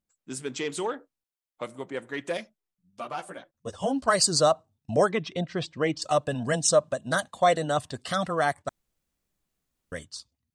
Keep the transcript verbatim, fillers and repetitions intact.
This has been James Orr. Hope you have a great day. Bye-bye for now. With home prices up, mortgage interest rates up, and rents up, but not quite enough to counteract the rates.